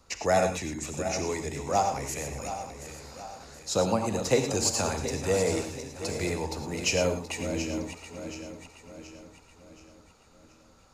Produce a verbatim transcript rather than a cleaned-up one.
gratitude for the joy that he brought my family. So I want you to take this time today to be able to reach out to